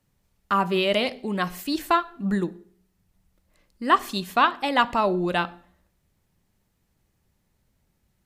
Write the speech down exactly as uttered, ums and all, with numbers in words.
Avere una fifa blu. La fifa è la paura.